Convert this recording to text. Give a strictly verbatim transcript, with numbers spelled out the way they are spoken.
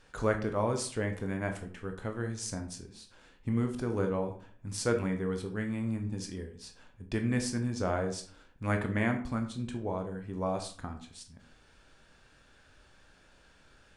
collected all his strength in an effort to recover his senses. He moved a little, and suddenly there was a ringing in his ears, a dimness in his eyes, and like a man plunged into water, he lost consciousness.